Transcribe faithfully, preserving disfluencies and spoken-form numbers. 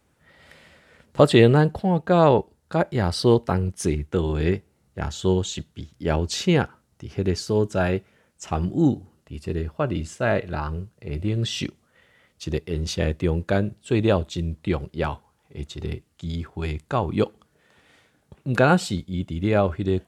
头前咱看到甲耶稣同坐道的耶稣是被邀请伫迄个所在参与伫即个法利赛人的领袖一个宴席中间做了真重要的一个机会教育。毋敢若是伊伫了迄个